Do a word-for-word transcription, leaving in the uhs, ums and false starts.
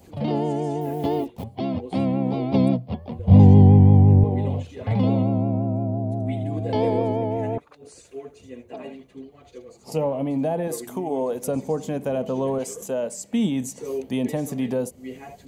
So, I mean, that is cool. It's unfortunate that at the lowest uh, speeds, the intensity does